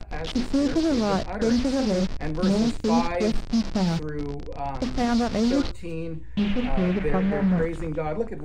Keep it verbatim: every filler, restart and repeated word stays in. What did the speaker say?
as and verses five through um, thirteen, uh, they're, they're praising God. Look at